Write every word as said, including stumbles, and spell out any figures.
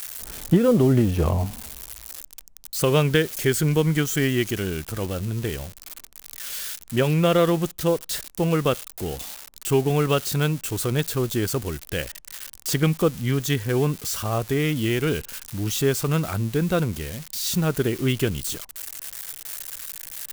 이런 논리죠. 서강대 계승범 교수의 얘기를 들어봤는데요. 명나라로부터 책봉을 받고 조공을 바치는 조선의 처지에서 볼 때 지금껏 유지해온 사 대의 예를 무시해서는 안 된다는 게 신하들의 의견이죠.